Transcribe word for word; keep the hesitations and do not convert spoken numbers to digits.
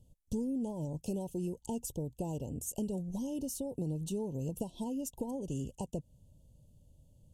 Blue Nile can offer you expert guidance and a wide assortment of jewelry of the highest quality at the